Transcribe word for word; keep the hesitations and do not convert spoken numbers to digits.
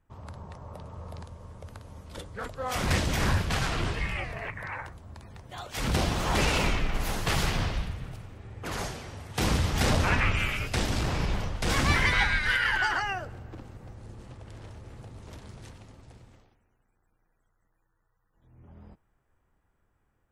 Get back!